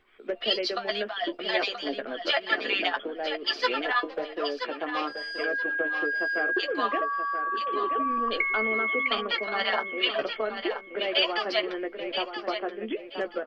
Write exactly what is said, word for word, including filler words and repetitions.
በተለይ ደግሞ እነሱ ከተማ የመጡበት ሰፈር ነገር አኖና ሶስት አመት ሆኗል። ይቅርቷል ግራ ይገባታል የሆነ ነገር የታብባታል እንጂ ነበር